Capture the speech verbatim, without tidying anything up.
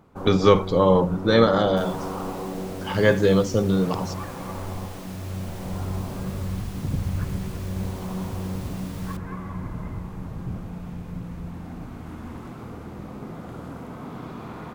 بالظبط اه، بتلاقي بقى حاجات زي مثلا العصر.